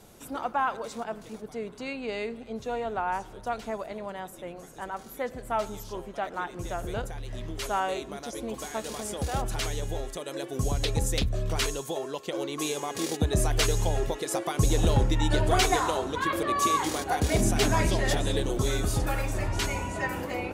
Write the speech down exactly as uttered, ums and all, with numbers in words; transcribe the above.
It's not about watching what other people do. Do you, enjoy your life, don't care what anyone else thinks. And I've said since I was in school, if you don't like me, don't look. So you just need to focus on yourself. Tell them level one nigga safe, climbing the vault, lock it only me and my people gonna cycle the cold. Pockets, I find me alone. Did he get right? You know, looking for the kid, you might find me inside my zone, channeling the waves. twenty sixteen, seventeen